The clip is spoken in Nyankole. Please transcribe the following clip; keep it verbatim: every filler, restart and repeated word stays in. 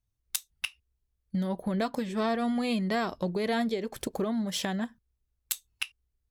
Nokunda kujwara omwenda ogw'erangi erikutukura omu mushana?